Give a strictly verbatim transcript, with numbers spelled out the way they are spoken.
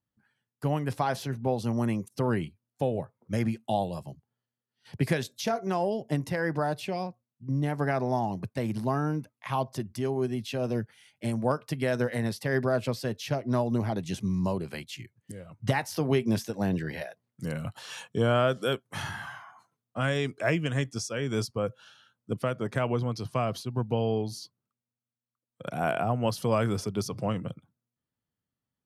going to five Super Bowls and winning three, four, maybe all of them. Because Chuck Noll and Terry Bradshaw never got along, but they learned how to deal with each other and work together. And as Terry Bradshaw said, Chuck Noll knew how to just motivate you. Yeah. That's the weakness that Landry had. Yeah. Yeah. That, I, I even hate to say this, but the fact that the Cowboys went to five Super Bowls, I, I almost feel like that's a disappointment.